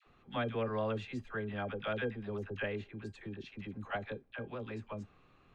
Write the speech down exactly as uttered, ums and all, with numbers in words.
my daughter Olive, she's three now, but I don't think there was a day she was two that she didn't crack it at well, at least once